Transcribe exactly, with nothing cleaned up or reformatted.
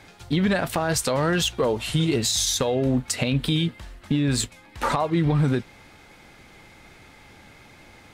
even at five stars, bro, he is so tanky. He is probably one of the